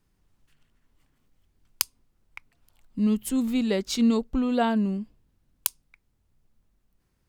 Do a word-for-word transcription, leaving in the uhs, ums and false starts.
Ŋutsuvi le tsinokplu la nu.